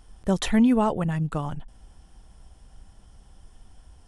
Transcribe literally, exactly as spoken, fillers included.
They'll turn you out when I'm gone.